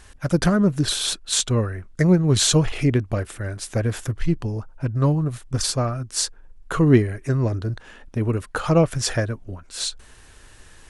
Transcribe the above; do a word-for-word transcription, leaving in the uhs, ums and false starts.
At the time of this story, England was so hated by France that if the people had known of Massad's career in London, they would have cut off his head at once.